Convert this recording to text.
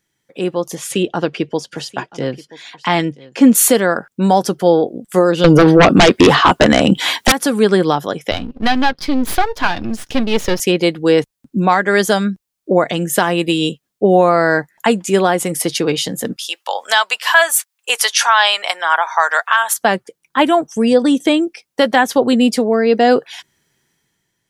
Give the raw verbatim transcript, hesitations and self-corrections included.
able to see other people's perspectives and consider multiple versions of what might be happening. That's a really lovely thing. Now, Neptune sometimes can be associated with martyrism or anxiety or idealizing situations and people. Now, because it's a trine and not a harder aspect, I don't really think that that's what we need to worry about.